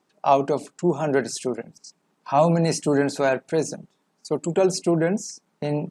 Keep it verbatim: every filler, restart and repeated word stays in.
out of two hundred students. How many students were present? So total students in